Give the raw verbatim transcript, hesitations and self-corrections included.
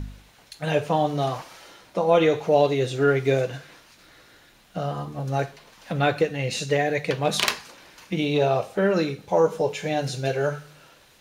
and I found the the audio quality is very good. Um, I'm not I'm not getting any static. It must be a fairly powerful transmitter.